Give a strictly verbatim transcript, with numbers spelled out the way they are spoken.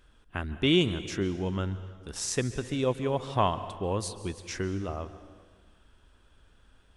And being a true woman, the sympathy of your heart was with true love.